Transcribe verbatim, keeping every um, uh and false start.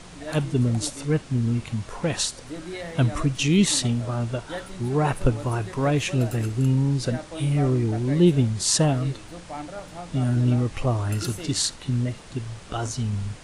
abdomens threateningly compressed and producing by the rapid vibration of their wings an aerial living sound, the only reply is a disconnected buzzing.